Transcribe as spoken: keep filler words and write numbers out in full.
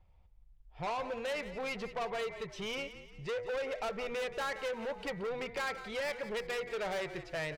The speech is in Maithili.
हम नहीं बुझि पबैत छी जे ओहि अभिनेता के मुख्य भूमिका किएक भेटैत रहैत छनि।